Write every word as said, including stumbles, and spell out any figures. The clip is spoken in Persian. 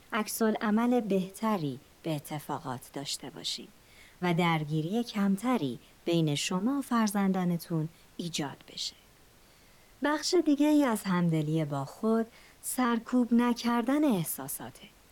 عکس‌العمل بهتری به اتفاقات داشته باشیم و درگیری کمتری بین شما و فرزندانتون ایجاد بشه. بخش دیگه ای از همدلی با خود سرکوب نکردن احساساته.